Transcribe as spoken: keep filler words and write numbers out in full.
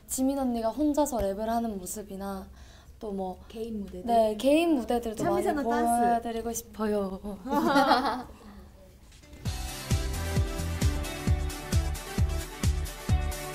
지민 언니가 혼자서 랩을 하는 모습이나 또 뭐 개인 무대들 네 개인 무대들도 많이 보여드리고 싶어요.